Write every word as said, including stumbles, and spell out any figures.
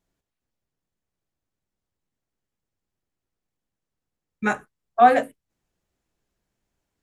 Mas, olha,